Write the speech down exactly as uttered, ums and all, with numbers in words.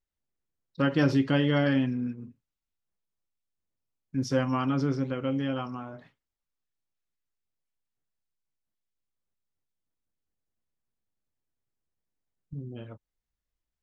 O sea que así caiga en, en semana se celebra el Día de la Madre. Vea,